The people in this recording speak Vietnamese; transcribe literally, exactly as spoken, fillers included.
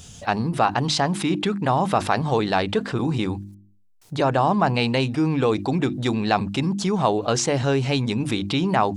Ảnh và ánh sáng phía trước nó và phản hồi lại rất hữu hiệu. Do đó mà ngày nay gương lồi cũng được dùng làm kính chiếu hậu ở xe hơi hay những vị trí nào